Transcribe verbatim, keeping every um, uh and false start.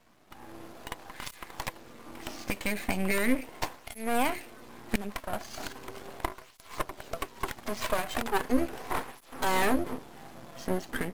Stick your finger in there and then press the squashing button and it says print.